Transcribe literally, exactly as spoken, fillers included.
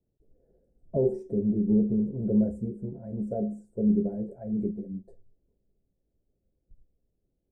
Aufstände wurden unter massivem Einsatz von Gewalt eingedämmt.